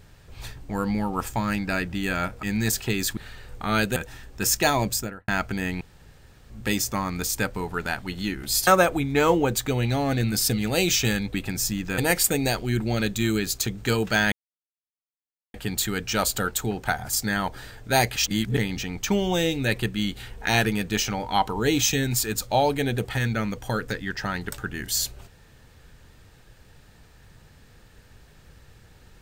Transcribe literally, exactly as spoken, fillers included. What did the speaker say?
or a more refined idea. In this case, uh, the, the scallops that are happening based on the step over that we used. Now that we know what's going on in the simulation, we can see that the next thing that we would want to do is to go back and to adjust our tool paths. Now that could be changing tooling, that could be adding additional operations. It's all going to depend on the part that you're trying to produce.